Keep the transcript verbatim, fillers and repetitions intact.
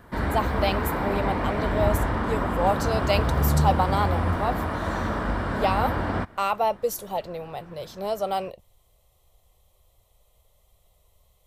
Sachen denkst, wo jemand anderes ihre Worte denkt, du bist total Banane im Kopf. Ja, aber bist du halt in dem Moment nicht, ne? Sondern